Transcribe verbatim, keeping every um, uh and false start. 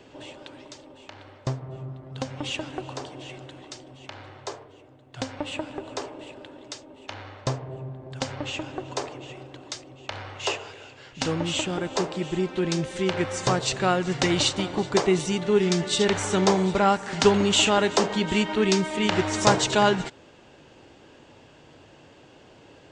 Domnișoară cu chibrituri în frig, îți faci cald de știi cu câte ziduri încerc să mă îmbrac. Domnișoară cu chibrituri în frig, îți faci cald